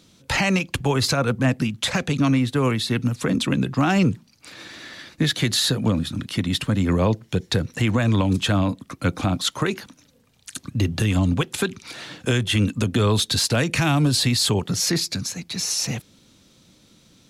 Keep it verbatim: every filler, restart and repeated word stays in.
panicked boy started madly tapping on his door. He said, my friends are in the drain. This kid's, uh, well, he's not a kid, he's twenty-year-old, but uh, he ran along Charles, uh, Clark's Creek, did Dion Whitford, urging the girls to stay calm as he sought assistance. They're just seven.